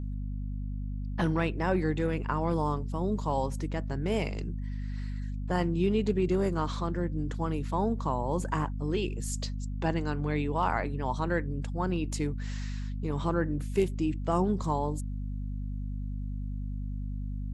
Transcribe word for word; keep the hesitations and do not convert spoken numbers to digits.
and right now you're doing hour-long phone calls to get them in, then you need to be doing one hundred twenty phone calls at least, depending on where you are, you know, one hundred twenty to, you know, one hundred fifty phone calls